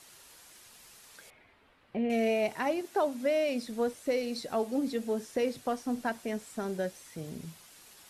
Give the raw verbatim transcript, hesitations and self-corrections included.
Eh, aí talvez vocês alguns de vocês possam estar pensando assim